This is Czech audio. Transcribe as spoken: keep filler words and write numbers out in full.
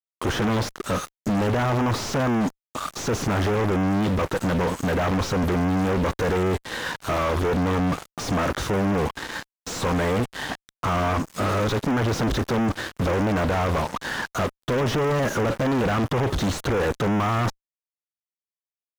zkušenost. Nedávno jsem se snažil vyměnit baterii, nebo nedávno jsem vyměnil baterii v jednom smartphonu Sony a řekněme, že jsem přitom velmi nadával. A to, že je lepený rám toho přístroje, to má